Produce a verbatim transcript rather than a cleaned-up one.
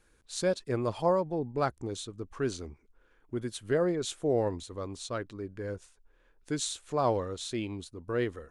Set in the horrible blackness of the prison, with its various forms of unsightly death, this flower seems the braver.